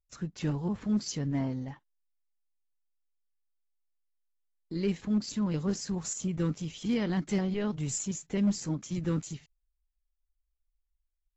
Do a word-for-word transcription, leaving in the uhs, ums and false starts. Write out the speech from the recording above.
Structure fonctionnelle. Les fonctions et ressources identifiées à l'intérieur du système sont identifiées.